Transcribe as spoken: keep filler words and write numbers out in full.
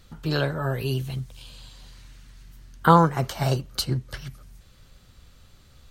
popular or even own a cape to people.